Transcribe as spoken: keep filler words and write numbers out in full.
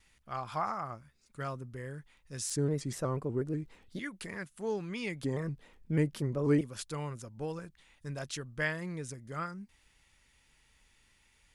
"Aha!" growled the bear as soon as he saw Uncle Wiggily. "You can't fool me again, making believe a stone is a bullet and that your bang is a gun."